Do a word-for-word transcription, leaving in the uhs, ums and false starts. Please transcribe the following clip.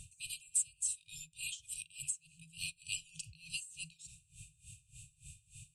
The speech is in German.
Medienlizenz für europäische Vereinswettbewerbe erhielt er jedoch